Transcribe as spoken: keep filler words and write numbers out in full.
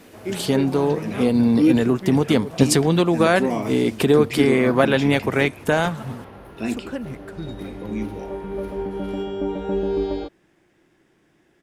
En, en el último tiempo. En segundo lugar, eh, creo que va en la línea correcta.